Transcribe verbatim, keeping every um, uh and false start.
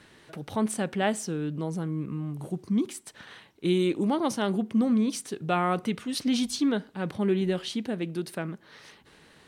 pour prendre sa place dans un, un groupe mixte. Et au moins, quand c'est un groupe non mixte, ben, t'es plus légitime à prendre le leadership avec d'autres femmes.